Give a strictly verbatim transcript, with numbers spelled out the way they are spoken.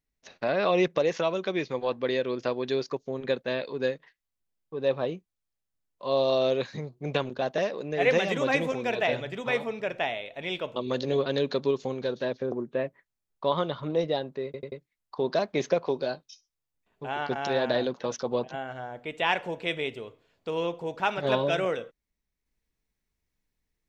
है। और ये परेश रावल का भी इसमें बहुत बढ़िया रोल था, वो जो उसको फोन करता है, उदय, उदय भाई, और धमकाता है, नहीं अरे उदय या मजनू भाई मजनू फोन फोन करता करता है, है। मजनू भाई हाँ, फोन करता है, अनिल अब कपूर। मजनू, अनिल कपूर फोन करता है, फिर बोलता है कौन, हम नहीं जानते, खोका किसका खोका। हाँ कुछ तो यार हाँ डायलॉग था उसका बहुत। हाँ हाँ कि चार खोखे भेजो, तो खोखा मतलब हाँ, करोड़।